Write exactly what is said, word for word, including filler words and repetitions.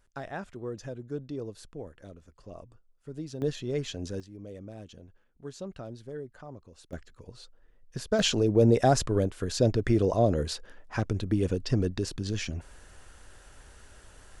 I afterwards had a good deal of sport out of the club, for these initiations, as you may imagine, were sometimes very comical spectacles, especially when the aspirant for centipedal honors happened to be of a timid disposition.